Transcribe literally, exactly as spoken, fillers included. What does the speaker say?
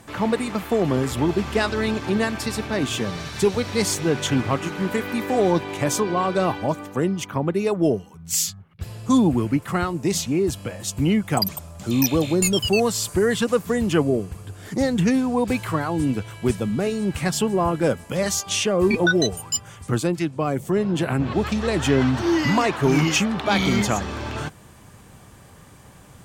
Comedy performers will be gathering in anticipation to witness the two hundred fifty-fourth Kessellager Hoth Fringe Comedy Awards. Who will be crowned this year's best newcomer? Who will win the fourth Spirit of the Fringe Award? And who will be crowned with the main Kessellager Best Show Award, presented by Fringe and Wookiee legend Michael Chew McIntyre.